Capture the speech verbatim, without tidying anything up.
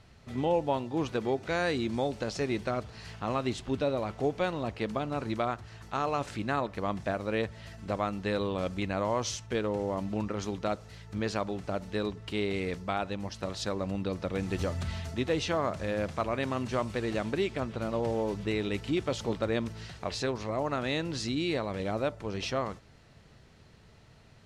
Molt bon gust de boca i molta serietat en la disputa de la Copa, en la que van arribar a la final, que van perdre davant del Vinaròs, però amb un resultat més avoltat del que va demostrar-se al damunt del terreny de joc. Dit això, eh, parlarem amb Joan Pere Llambric, entrenador de l'equip, escoltarem els seus raonaments i a la vegada, doncs això,